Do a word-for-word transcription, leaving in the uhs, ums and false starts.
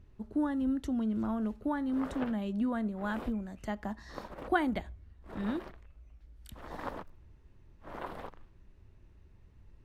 Kuwa ni mtu mwenye maono, kuwa ni mtu unayejua ni wapi unataka kwenda. Mm?